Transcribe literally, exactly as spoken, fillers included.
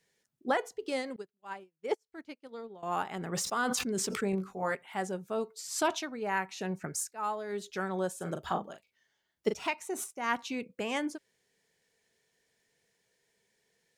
Let's begin with why this particular law and the response from the Supreme Court has evoked such a reaction from scholars, journalists, and the public. The Texas statute bans